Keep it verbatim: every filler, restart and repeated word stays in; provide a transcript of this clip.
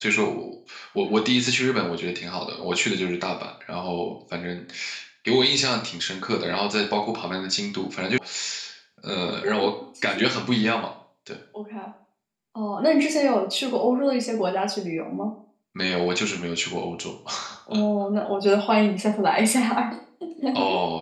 所以说我我我第一次去日本，我觉得挺好的。我去的就是大阪，然后反正给我印象挺深刻的。然后再包括旁边的京都，反正就呃让我感觉很不一样嘛。对。OK。哦，那你之前有去过欧洲的一些国家去旅游吗？没有，我就是没有去过欧洲。哦，那我觉得欢迎你下次来一下。哦，